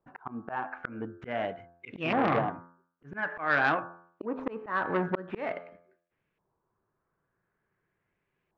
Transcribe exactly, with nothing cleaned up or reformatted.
come back from the dead if yeah. you know them. Isn't that far out? Which they thought was legit.